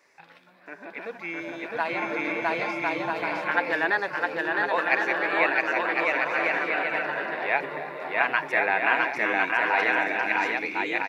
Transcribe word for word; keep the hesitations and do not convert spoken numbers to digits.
Itu di tayang di tayang tayang anak jalanan anak jalanan oh R C P I R C P I ya ya anak jalanan anak jalanan tayang tayang tayang